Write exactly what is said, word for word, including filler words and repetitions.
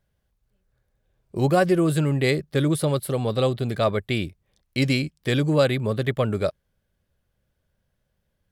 ఉగాది రోజు నుండే తెలుగు సంవత్సరం మొదలవుతుంది కాబట్టి ఇది తెలుగువారి మొదటి పండుగ.